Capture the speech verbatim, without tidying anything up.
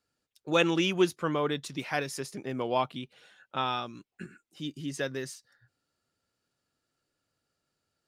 when Lee was promoted to the head assistant in Milwaukee, um, he, he said this.